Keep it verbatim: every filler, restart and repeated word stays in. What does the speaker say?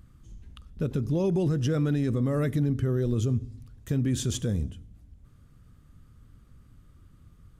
that the global hegemony of American imperialism can be sustained.